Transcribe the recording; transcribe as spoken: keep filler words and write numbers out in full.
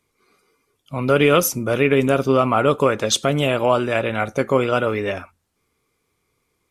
Ondorioz, berriro indartu da Maroko eta Espainia hegoaldearen arteko igarobidea.